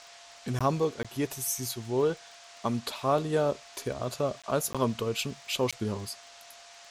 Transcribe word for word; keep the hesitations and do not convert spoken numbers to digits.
In Hamburg agierte sie sowohl am Thalia Theater als auch am Deutschen Schauspielhaus.